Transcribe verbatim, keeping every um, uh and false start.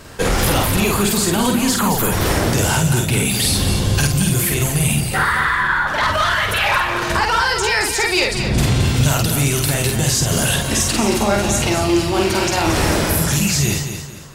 Vanaf drie augustus in alle bioscopen. The Hunger Games. Het nieuwe fenomeen. I volunteer! I volunteer as tribute! Naar de wereldwijde bestseller. There's twenty-four of us, Galen. One comes out. Verliezen